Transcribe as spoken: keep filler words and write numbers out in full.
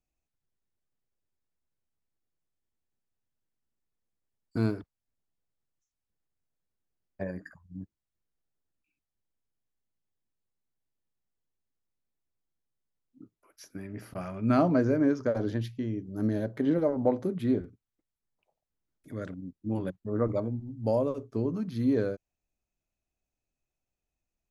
Hã. É, cara. Putz, nem me fala. Não, mas é mesmo, cara. A gente que, na minha época, a gente jogava bola todo dia. Eu era um moleque, eu jogava bola todo dia.